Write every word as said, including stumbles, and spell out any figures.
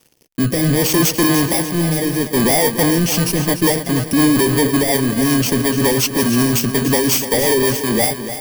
Então você experimentar de maneira natural também sentir um pouco da cultura, um pouco da vivência, um pouco da experiência, um pouco da história desse lugar.